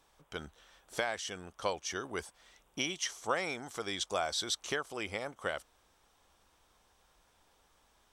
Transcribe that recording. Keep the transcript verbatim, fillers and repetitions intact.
and fashion culture, with each frame for these glasses carefully handcrafted.